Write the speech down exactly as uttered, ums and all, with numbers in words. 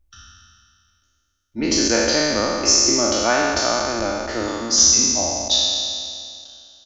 Mitte September ist immer Rheintageler Kirmes im Ort.